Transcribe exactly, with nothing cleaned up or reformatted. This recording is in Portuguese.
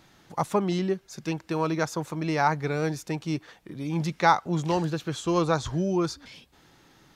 a família, você tem que ter uma ligação familiar grande, você tem que indicar os nomes das pessoas, as ruas.